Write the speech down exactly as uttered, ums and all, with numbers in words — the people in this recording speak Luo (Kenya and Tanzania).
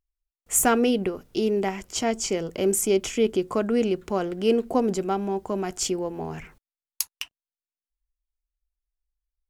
Samidoh, Indah, Churchill, M C A Tricky kod Willy Paul gin kuom jomamoko ma chiwo mor.